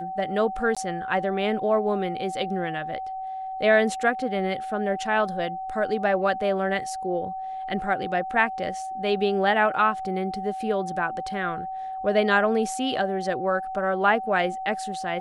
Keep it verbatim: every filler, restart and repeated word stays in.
that no person, either man or woman, is ignorant of it. They are instructed in it from their childhood, partly by what they learn at school, and partly by practice, they being led out often into the fields about the town, where they not only see others at work, but are likewise exercised